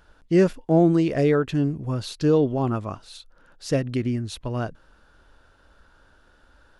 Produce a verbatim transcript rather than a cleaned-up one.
"If only Ayrton was still one of us," said Gideon Spilett.